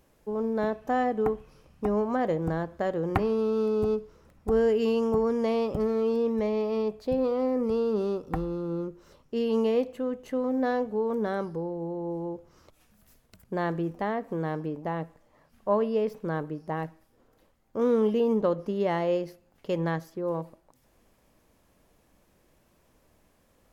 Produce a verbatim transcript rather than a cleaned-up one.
Nataru ñumaru nataru ni wingune ime chini inge chuchu nagu nabu. Navidad, Navidad, hoy es Navidad. Un lindo día es que nació